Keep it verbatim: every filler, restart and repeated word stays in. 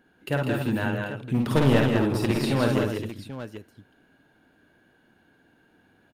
Quart de finale, une première pour une sélection asiatique.